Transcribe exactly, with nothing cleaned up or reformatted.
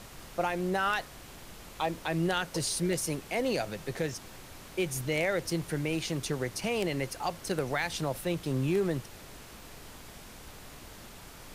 but I'm not I'm I'm not dismissing any of it because it's there, it's information to retain, and it's up to the rational thinking human